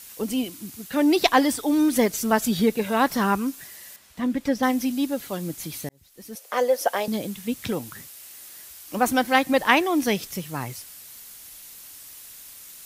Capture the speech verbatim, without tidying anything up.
und Sie können nicht alles umsetzen, was Sie hier gehört haben, dann bitte seien Sie liebevoll mit sich selbst. Es ist alles eine Entwicklung. Und was man vielleicht mit einundsechzig weiß,